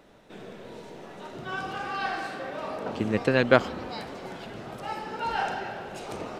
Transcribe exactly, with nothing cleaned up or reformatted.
Qui Nathan Albert.